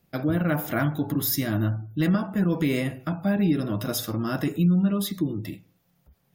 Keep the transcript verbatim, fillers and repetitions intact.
La guerra franco-prussiana, le mappe europee apparirono trasformate in numerosi punti.